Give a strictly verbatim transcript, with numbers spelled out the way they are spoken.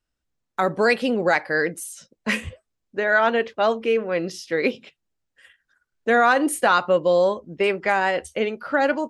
are breaking records. They're on a twelve game win streak. They're unstoppable. They've got an incredible